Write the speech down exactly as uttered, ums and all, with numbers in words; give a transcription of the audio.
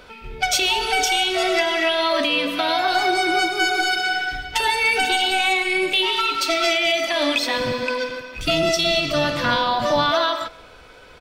轻轻柔柔的风，春天的枝头上，天几朵桃花。